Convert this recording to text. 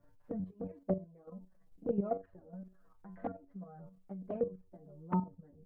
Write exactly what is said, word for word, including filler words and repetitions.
So juniors better know New York fellas are coming tomorrow, and they will spend a lot of money.